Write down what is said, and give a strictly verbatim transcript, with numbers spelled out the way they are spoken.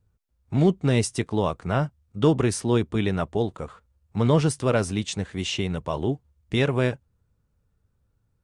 Мутное стекло окна, добрый слой пыли на полках, множество различных вещей на полу. Первое.